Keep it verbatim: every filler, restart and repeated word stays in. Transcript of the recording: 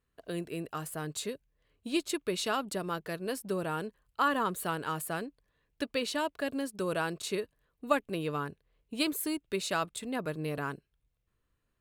أنٛدۍ أنٛدۍ آسان چھِ یہِ چھِ پیشاب جمع کرنَس دوران آرام سان آسان تہٕ پیشاب کرنَس دوران چھِ وَٹنہٕ یِوان ییٚمہِ سۭتۍ پیشاب چھُ نٮ۪بر نیران۔